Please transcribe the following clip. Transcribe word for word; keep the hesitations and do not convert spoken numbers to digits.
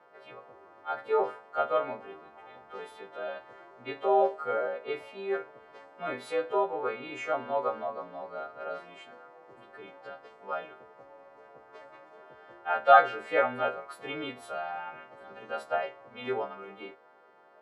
типов активов, к которым мы привыкли. То есть это биток, эфир, ну и все топовые, и еще много-много-много различных криптовалют. А также Firm Network стремится предоставить миллионам людей